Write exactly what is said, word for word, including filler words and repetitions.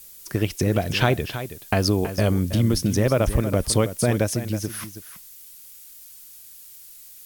Gericht selber entscheidet. Also ähm, die müssen selber davon überzeugt sein, dass sie diese